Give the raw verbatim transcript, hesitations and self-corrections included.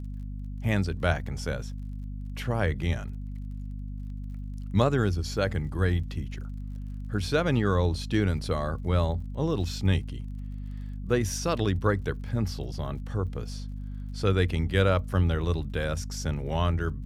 hands it back and says, "Try again." Mother is a second grade teacher. Her seven-year-old students are, well, a little sneaky. They subtly break their pencils on purpose so they can get up from their little desks and wander